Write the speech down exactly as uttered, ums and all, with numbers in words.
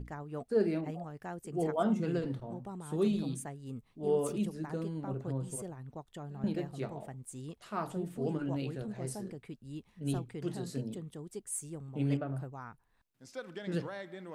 教育喺外交政策方面，奧巴馬總統誓言要持續打擊包括伊斯蘭國在內嘅恐怖分子，佢呼籲國會通過新嘅決議，授權向激進組織使用武力。佢話